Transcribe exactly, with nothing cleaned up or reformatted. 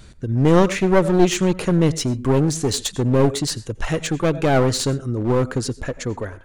The Military Revolutionary Committee brings this to the notice of the Petrograd garrison and the workers of Petrograd.